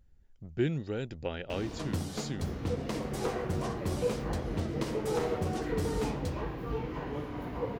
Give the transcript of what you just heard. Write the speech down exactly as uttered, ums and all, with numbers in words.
Been read by I two soon.